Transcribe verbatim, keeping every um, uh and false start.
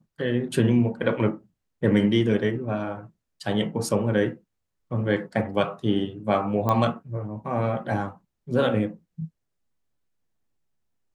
cái truyền như một cái động lực để mình đi tới đấy và trải nghiệm cuộc sống ở đấy. Còn về cảnh vật thì vào mùa hoa mận và hoa đào rất là đẹp.